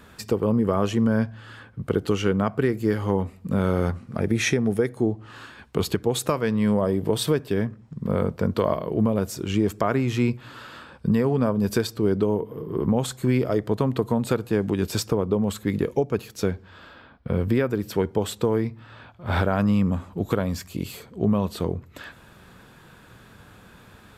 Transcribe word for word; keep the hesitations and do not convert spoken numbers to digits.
Si to veľmi vážime, pretože napriek jeho aj vyššiemu veku, proste postaveniu aj vo svete, tento umelec žije v Paríži, neúnavne cestuje do Moskvy, aj po tomto koncerte bude cestovať do Moskvy, kde opäť chce vyjadriť svoj postoj hraním ukrajinských umelcov.